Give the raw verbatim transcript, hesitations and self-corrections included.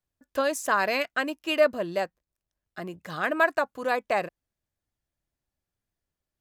थंय सारें आनी किडे भल्ल्यात, आनी घाण मारता पुराय टॅर्रासाचेर.